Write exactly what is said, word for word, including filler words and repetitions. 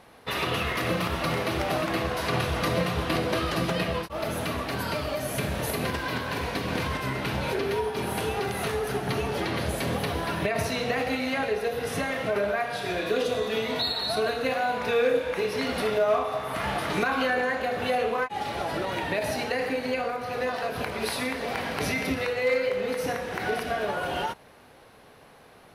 Merci d'accueillir les officiels pour le match d'aujourd'hui sur le terrain deux des îles du Nord, Mariana Gabriel White. Merci d'accueillir l'entraîneur d'Afrique du Sud, Zitulele Luismano.